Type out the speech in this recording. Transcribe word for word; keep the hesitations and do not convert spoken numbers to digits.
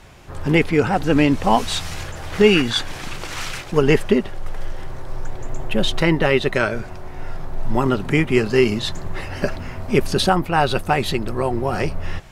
And if you have them in pots, these were lifted just ten days ago. And one of the beauty of these, if the sunflowers are facing the wrong way,